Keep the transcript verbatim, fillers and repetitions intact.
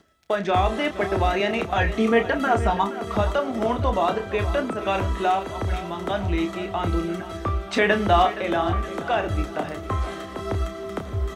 पंजाब के पटवारियों ने अल्टीमेटम का समा खत्म होने तो बाद कैप्टन सरकार खिलाफ अपनी मांगों को लेकर आंदोलन छेड़न का ऐलान कर दिया है।